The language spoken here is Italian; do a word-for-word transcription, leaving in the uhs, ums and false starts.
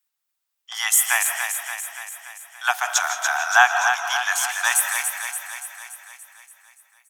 Gli esterni, la facciata, l'ago di Villa Silvestre.